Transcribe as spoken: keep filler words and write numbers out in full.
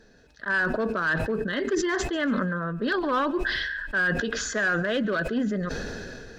Kopā ar putnu entuziastiem un biologu tiks veidot izzinumi